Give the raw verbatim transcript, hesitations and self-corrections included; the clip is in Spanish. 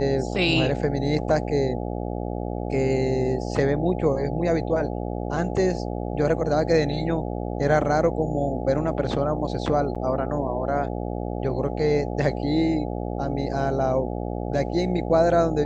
mujeres Sí, feministas que, que se ve mucho, es muy habitual. Antes yo recordaba que de niño era raro como ver una persona homosexual, ahora no, ahora yo creo que de aquí a mi, a la, de aquí en mi cuadra donde